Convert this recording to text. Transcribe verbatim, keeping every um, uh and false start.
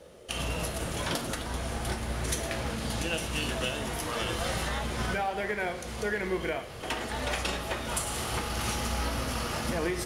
You have to get your bag in front of it. No, they're gonna they're gonna move it up. Yeah, at least